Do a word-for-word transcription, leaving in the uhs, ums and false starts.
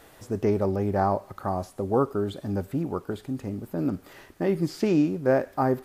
The data laid out across the workers and the V workers contained within them. Now you can see that I've